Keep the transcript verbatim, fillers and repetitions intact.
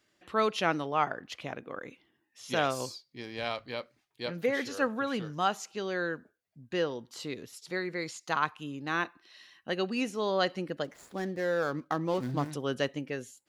approach on the large category. So yes. yeah, yeah, yep, yep. And very sure, just a really sure. muscular build too. It's very, very stocky. Not like a weasel. I think of like slender, or, or most mm-hmm. mustelids. I think is